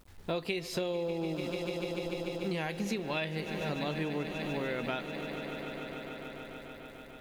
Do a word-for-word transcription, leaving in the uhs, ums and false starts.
Okay, so yeah, I can see why a lot of people were, were about